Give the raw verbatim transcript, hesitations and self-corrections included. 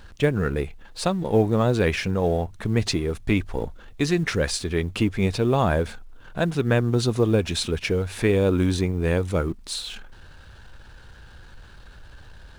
Generally, some organization or committee of people is interested in keeping it alive, and the members of the legislature fear losing their votes.